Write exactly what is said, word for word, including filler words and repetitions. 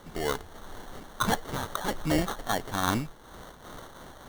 board. Click the Cut Mask icon